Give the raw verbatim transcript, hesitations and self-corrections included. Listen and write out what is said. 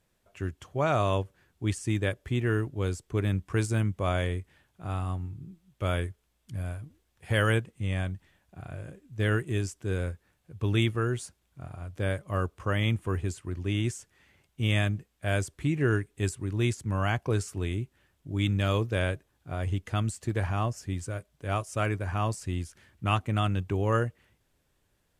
Chapter twelve, we see that Peter was put in prison by um, by uh, Herod, and uh, there is the believers uh, that are praying for his release. And as Peter is released miraculously, we know that uh, he comes to the house. He's at the outside of the house. He's knocking on the door.